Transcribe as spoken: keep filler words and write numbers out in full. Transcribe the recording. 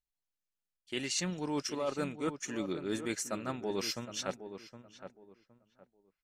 Келишим куруучулардын көпчүлүгү Өзбекстандан болушун шарт.